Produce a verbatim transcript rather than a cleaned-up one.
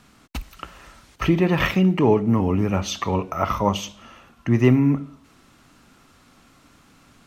Pryd ydych chi'n dod nôl i'r ysgol achos dwi ddim